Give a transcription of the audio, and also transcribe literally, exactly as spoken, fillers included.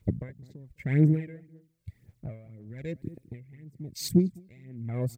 a Microsoft Translator, a Reddit enhancement suite, and mouse